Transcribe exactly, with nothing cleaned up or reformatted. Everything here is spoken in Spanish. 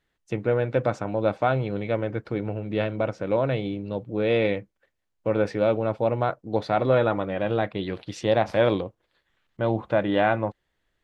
Simplemente pasamos de afán y únicamente estuvimos un día en Barcelona y no pude, por decirlo de alguna forma, gozarlo de la manera en la que yo quisiera hacerlo. Me gustaría, no